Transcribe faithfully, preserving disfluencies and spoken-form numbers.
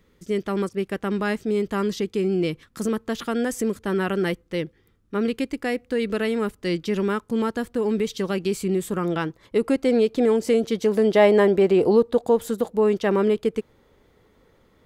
Президент Алмазбек Атамбаев менен тааныш экенине, кызматташканына сыймыктанарын айтты. Мамлекеттик айыптоо Ибраимовду жыйырма, Кулматовду он беш жылга кесүүнү суранган. Өкөт эми эки миң он сегизинчи жылдын жайынан бери улуттук коопсуздук боюнча мамлекеттик